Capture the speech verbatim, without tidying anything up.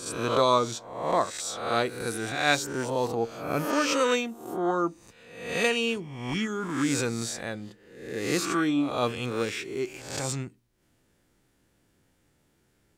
the dog barks, right? Because there's S, there's multiple. Unfortunately, for many weird reasons and the history of English, it doesn't